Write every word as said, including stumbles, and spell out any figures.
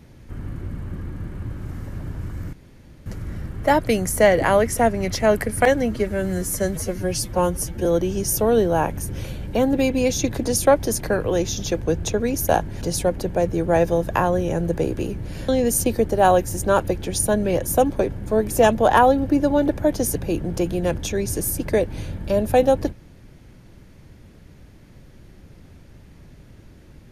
That being said, Alex having a child could finally give him the sense of responsibility he sorely lacks, and the baby issue could disrupt his current relationship with Teresa, disrupted by the arrival of Allie and the baby. Only the secret that Alex is not Victor's son may at some point, for example, Allie will be the one to participate in digging up Teresa's secret and find out the